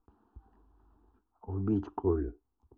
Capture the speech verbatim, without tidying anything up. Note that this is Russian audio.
убить колю